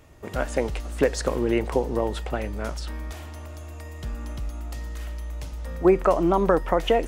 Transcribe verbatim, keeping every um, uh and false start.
I think Flip's got a really important role to play in that. We've got a number of projects